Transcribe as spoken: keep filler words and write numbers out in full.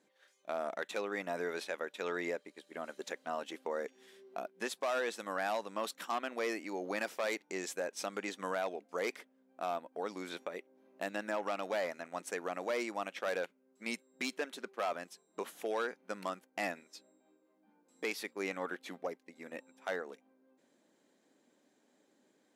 Uh, artillery, neither of us have artillery yet because we don't have the technology for it. Uh, this bar is the morale. The most common way that you will win a fight is that somebody's morale will break um, or lose a fight, and then they'll run away. And then once they run away, you want to try to meet, beat them to the province before the month ends, basically in order to wipe the unit entirely.